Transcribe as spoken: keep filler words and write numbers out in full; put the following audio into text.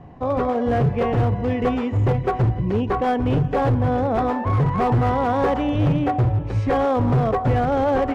लगे रबड़ी से निका निका नाम हमारी श्यामा प्यार